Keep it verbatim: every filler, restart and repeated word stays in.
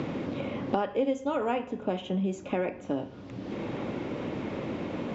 But it is not right to question his character.